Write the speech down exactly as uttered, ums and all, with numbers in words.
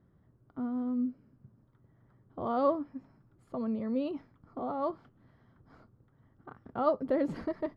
Um, hello? Someone near me? Hello? Oh, there's